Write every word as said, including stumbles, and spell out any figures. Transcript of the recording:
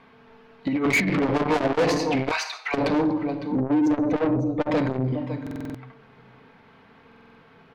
Il occupe le rebord ouest du vaste plateau Huehuetenango Patagonie.